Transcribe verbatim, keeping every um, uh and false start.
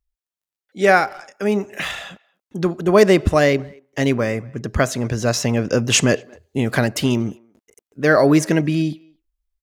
Yeah, I mean, the the way they play anyway, with the pressing and possessing of, of the Schmidt, you know, kind of team, they're always going to be